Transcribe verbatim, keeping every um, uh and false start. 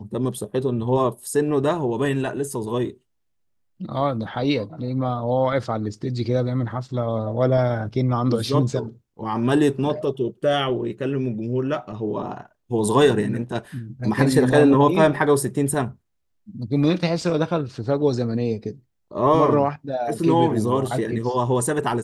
مهتم بصحته، ان هو في سنه ده هو باين لا لسه صغير. اه ده حقيقة، ليه ما هو واقف على الستيج كده بيعمل حفلة ولا كأنه عنده عشرين بالظبط. سنة. وعمال يتنطط وبتاع ويكلم الجمهور، لا هو هو صغير يعني. انت ما حدش لكن يتخيل ان هو فاهم منير، حاجه و60 سنه. لكن منير تحس انه دخل في فجوة زمنية كده، مرة اه، واحدة تحس ان هو ما كبر بيظهرش يعني، هو وعجز. هو ثابت على